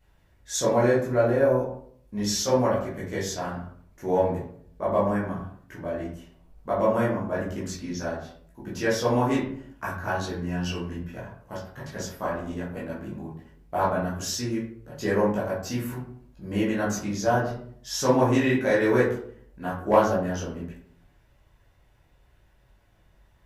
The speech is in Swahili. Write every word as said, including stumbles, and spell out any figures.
Somo letu la leo ni somo la kipekee sana. Tuombe. Baba mwema, tubariki. Baba mwema, bariki msikilizaji. Kupitia somo hili akaanze mianzo mipya katika safari hii ya kwenda mbinguni. Baba, nakusihi patie Roho Mtakatifu mimi na msikilizaji, somo hili likaeleweke na kuanza mianzo mipya.